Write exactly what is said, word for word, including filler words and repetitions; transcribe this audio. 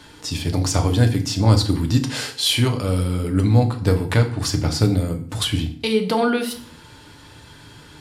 Et donc ça revient effectivement à ce que vous dites sur euh, le manque d'avocats pour ces personnes euh, poursuivies. Et dans le